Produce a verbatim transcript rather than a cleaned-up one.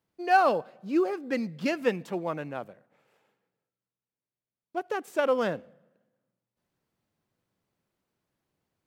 No, you have been given to one another. Let that settle in.